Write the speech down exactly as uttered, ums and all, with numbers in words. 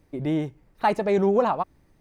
ดีใครจะไปรู้ล่ะว่า